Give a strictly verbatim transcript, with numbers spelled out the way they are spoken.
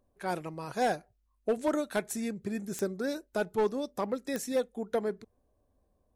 காரணமாக ஒவ்வொரு கட்சியும் பிரிந்து சென்று தற்போது தமிழ் தேசிய கூட்டமைப்பு